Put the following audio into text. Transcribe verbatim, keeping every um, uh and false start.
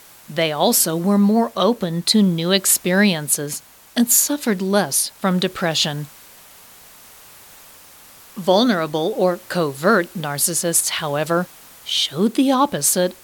They also were more open to new experiences and suffered less from depression. Vulnerable or covert narcissists, however, showed the opposite